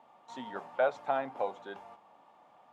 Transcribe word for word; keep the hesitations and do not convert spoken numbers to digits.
See your best time posted